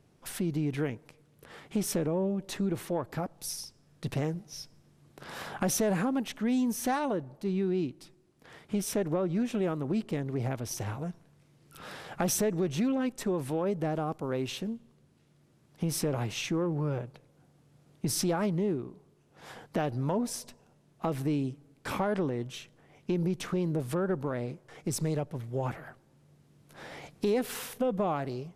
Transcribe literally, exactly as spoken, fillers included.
What feed do you drink? He said, oh, two to four cups, depends. I said, how much green salad do you eat? He said, well, usually on the weekend we have a salad. I said, would you like to avoid that operation? He said, I sure would. You see, I knew that most of the cartilage in between the vertebrae is made up of water. If the body